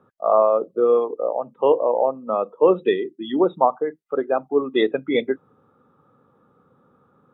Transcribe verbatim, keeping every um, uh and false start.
uh, the uh, on th- uh, on uh, Thursday, the U S market, for example, the S and P ended